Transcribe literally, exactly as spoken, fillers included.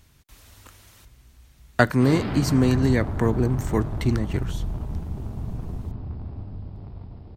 Acne is mainly a problem for teenagers.